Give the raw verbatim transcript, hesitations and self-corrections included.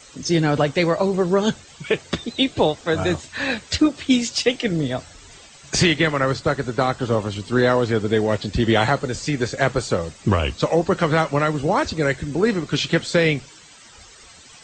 You know, like they were overrun with people for wow. this two-piece chicken meal. See, again, when I was stuck at the doctor's office for three hours the other day watching T V, I happened to see this episode. Right. So Oprah comes out. When I was watching it, I couldn't believe it because she kept saying,